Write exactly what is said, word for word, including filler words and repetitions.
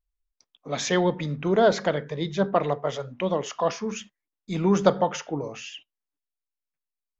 La seua pintura es caracteritza per la pesantor dels cossos i l'ús de pocs colors.